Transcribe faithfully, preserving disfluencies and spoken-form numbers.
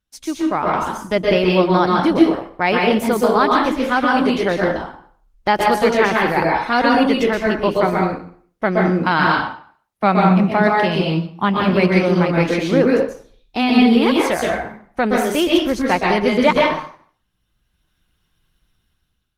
to cross that they will not do it, right? And so the logic is, how do we deter them? That's what they're trying to figure out. How do we deter people from from uh, from embarking on irregular migration routes? And the answer, from the state's perspective, is death.